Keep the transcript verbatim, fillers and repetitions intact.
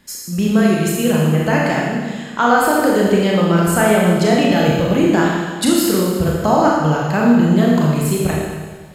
Bima Yudhistira menyatakan alasan kegentingan memaksa yang menjadi dalih pemerintah justru bertolak belakang dengan kondisi Pren.